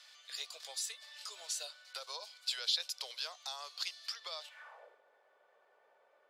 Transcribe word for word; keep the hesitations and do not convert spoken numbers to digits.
Récompensé? Comment ça? D'abord, tu achètes ton bien à un prix plus bas.